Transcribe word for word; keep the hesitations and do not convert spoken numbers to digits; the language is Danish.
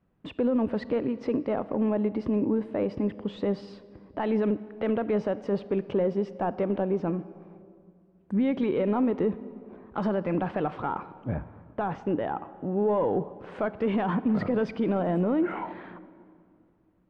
Hun spillede nogle forskellige ting der, for hun var lidt i sådan en udfasningsproces. Der er ligesom dem, der bliver sat til at spille klassisk, der er dem, der ligesom virkelig ender med det, og så er der dem, der falder fra. Ja. Der er sådan der, wow, fuck det her, nu skal ja. der ske noget andet, ikke?